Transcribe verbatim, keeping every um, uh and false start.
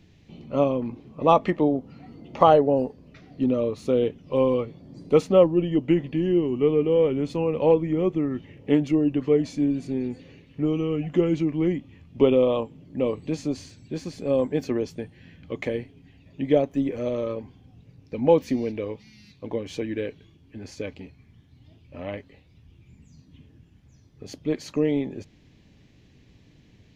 Um, a lot of people probably won't, you know, say, uh, that's not really a big deal, la la la, it's on all the other Android devices, and la la, you guys are late. But uh, no, this is this is um, interesting. Okay, you got the uh, the multi-window. I'm going to show you that in a second. All right, the split screen is